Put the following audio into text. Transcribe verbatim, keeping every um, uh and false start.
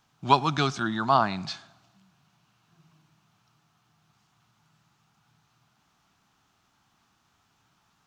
what would go through your mind?